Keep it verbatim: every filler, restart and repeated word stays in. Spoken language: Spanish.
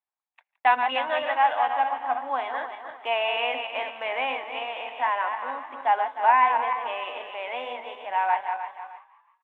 También agregar otra cosa buena, que es el merengue, esa la música, los bailes, que el merengue, que la bachata.